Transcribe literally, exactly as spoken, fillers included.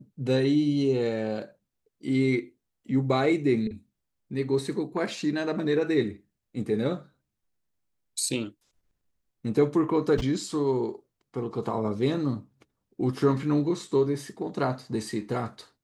Daí, é, e, e o Biden negociou com a China da maneira dele, entendeu? Sim. Então, por conta disso, pelo que eu estava vendo, o Trump não gostou desse contrato, desse trato.